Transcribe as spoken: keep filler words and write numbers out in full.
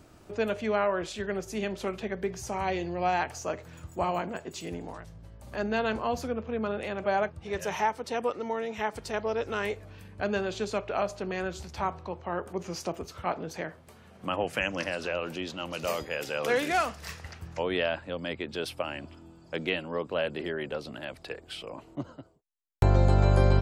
Within a few hours, you're going to see him sort of take a big sigh and relax, like, wow, I'm not itchy anymore. And then I'm also going to put him on an antibiotic. He gets a half a tablet in the morning, half a tablet at night, and then it's just up to us to manage the topical part with the stuff that's caught in his hair. My whole family has allergies. Now my dog has allergies. There you go. Oh, yeah, he'll make it just fine. Again, real glad to hear he doesn't have ticks, so.